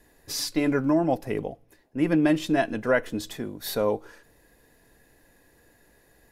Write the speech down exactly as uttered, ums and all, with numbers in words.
standard normal table. And they even mention that in the directions too. So